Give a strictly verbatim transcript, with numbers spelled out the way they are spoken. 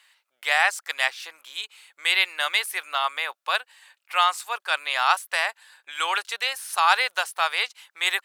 gas connection गी मेरे नमें सिरनामे उप्पर ट्रांसफर करने आस्तै लोड़चदे सारे दस्तावेज मेरे